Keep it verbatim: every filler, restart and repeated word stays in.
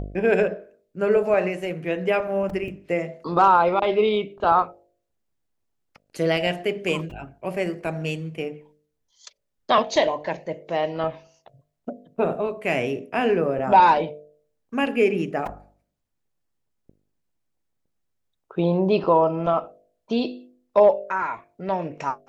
Non lo vuoi l'esempio? Andiamo dritte. Vai, vai dritta. C'è la carta e penna, o fai tutto a mente? No, ce l'ho carta e penna. Ok, allora, Vai. Margherita, Quindi con T o A, non ta.